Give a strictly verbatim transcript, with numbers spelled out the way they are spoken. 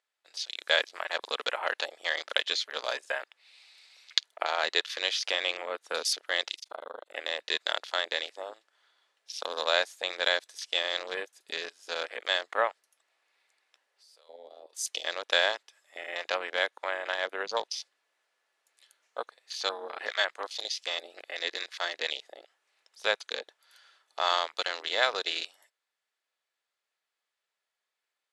And so you guys might have a little bit of hard time hearing, but I just realized that. Uh, I did finish scanning with the Super Anti-Spyware, and it did not find anything. So the last thing that I have to scan with is uh, Hitman Pro. So I'll scan with that, and I'll be back when I have the results. Okay, so uh, Hitman Pro finished scanning, and it didn't find anything. So that's good. Um, but in reality,